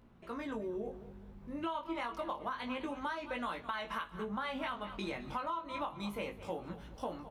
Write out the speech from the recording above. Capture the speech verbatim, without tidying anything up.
ก็ไม่รู้รอบที่แล้วก็บอกว่าอันนี้ดูไหม้ไปหน่อยปลายผักดูไหม้ให้เอามาเปลี่ยนพอรอบนี้บอกมีเศษผมผม